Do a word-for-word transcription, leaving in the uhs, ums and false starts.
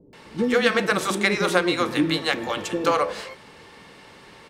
Y obviamente a nuestros queridos amigos de Piña, Concha y Toro.